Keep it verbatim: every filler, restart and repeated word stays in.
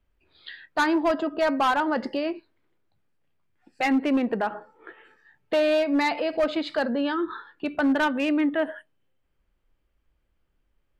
time हो चुका बारह बज के पैंती मिनट का, ते मैं ये कोशिश करती हाँ कि पंद्रह भी मिनट